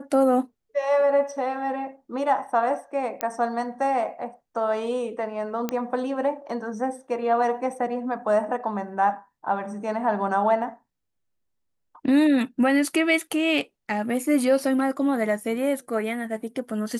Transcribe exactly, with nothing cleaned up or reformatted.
Todo. Chévere, chévere. Mira, ¿sabes qué? Casualmente estoy teniendo un tiempo libre, entonces quería ver qué series me puedes recomendar, a ver si tienes alguna buena. Mm, bueno, es que ves que a veces yo soy más como de las series coreanas, así que pues no sé